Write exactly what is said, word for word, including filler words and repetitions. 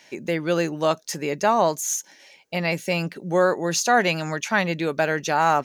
They really look to the adults. And I think we're we're starting and we're trying to do a better job